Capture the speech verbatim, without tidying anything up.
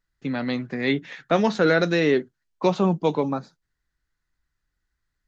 Últimamente, ¿eh? Vamos a hablar de cosas un poco más